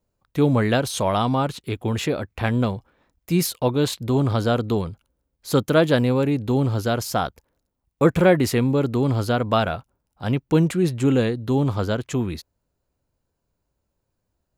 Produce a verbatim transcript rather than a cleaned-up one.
त्यो म्हणल्यार सोळा मार्च एकुणशें अठ्ठ्याण्णव, तीस ऑगस्ट दोन हजार दोन, सतरा जानेवारी दोन हजार सात, अठरा डिसेंबर दोन हजार बारा आनी पंचवीस जुलय दोन हजार चोवीस.